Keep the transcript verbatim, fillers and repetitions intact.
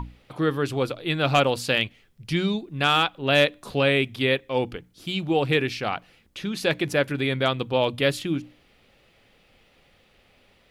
Rivers was in the huddle saying, do not let Clay get open. He will hit a shot. Two seconds after they inbound the ball, guess who